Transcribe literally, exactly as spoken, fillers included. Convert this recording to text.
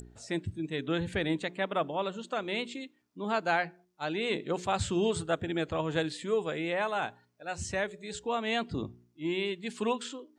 cento e trinta e dois, referente a quebra-bola, justamente no radar. Ali eu faço uso da perimetral Rogério Silva e ela, ela serve de escoamento e de fluxo